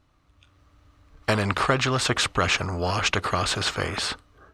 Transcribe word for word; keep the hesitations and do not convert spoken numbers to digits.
An incredulous expression washed across his face.